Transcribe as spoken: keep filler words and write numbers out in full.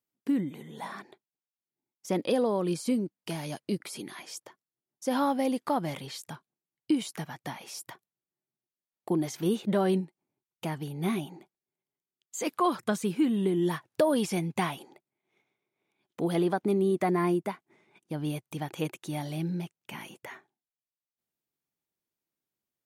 pyllyllään. Sen elo oli synkkää ja yksinäistä. Se haaveili kaverista, ystävätäistä. Kunnes vihdoin kävi näin. Se kohtasi hyllyllä toisen täin. Puhelivat ne niitä näitä ja viettivät hetkiä lemmekkäitä.